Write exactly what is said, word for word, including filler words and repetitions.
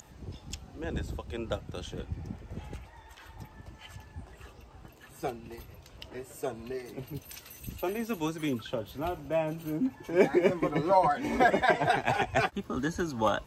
Man, this fucking doctor shit. Sunday. It's Sunday. Sunday's supposed to be in church, not dancing. Dancing for the Lord. People, this is what